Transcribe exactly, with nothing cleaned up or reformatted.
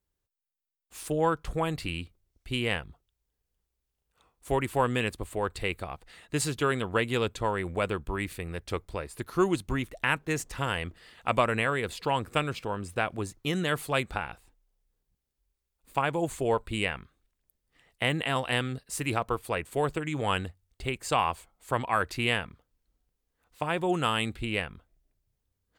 four twenty p m forty-four minutes before takeoff. This is during the regulatory weather briefing that took place. The crew was briefed at this time about an area of strong thunderstorms that was in their flight path. five oh four p m N L M Cityhopper Flight four thirty-one takes off from R T M. five oh nine p m